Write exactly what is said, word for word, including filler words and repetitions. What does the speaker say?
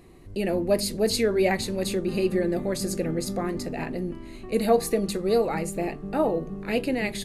you know, what's what's your reaction, what's your behavior, and the horse is going to respond to that. And it helps them to realize that, oh, I can actually